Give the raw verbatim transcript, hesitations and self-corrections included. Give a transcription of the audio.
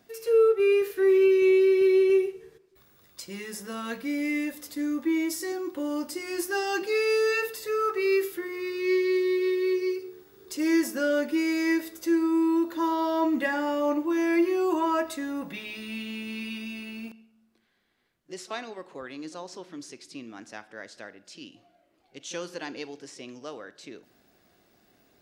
To be free, 'tis the gift to be simple, 'tis the gift to be free, 'tis the gift to come down where you ought to be. This final recording is also from sixteen months after I started T. It shows that I'm able to sing lower too.